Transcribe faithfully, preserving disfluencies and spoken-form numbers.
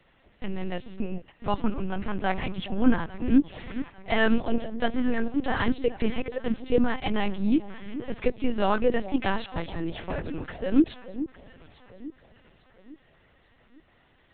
in den letzten Wochen und man kann sagen eigentlich Monaten. Ähm, und das ist ein ganz guter Einstieg direkt ins Thema Energie. Es gibt die Sorge, dass die Gasspeicher nicht voll genug sind.